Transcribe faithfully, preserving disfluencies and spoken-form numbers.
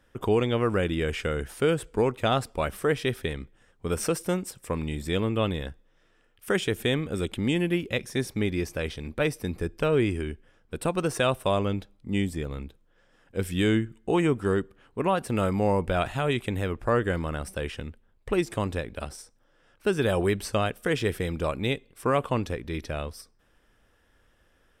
Recording of a radio show first broadcast by Fresh F M with assistance from New Zealand On Air. Fresh F M is a community access media station based in Te Tauihu, the top of the South Island, New Zealand. If you or your group would like to know more about how you can have a program on our station, please contact us. Visit our website fresh f m dot net for our contact details.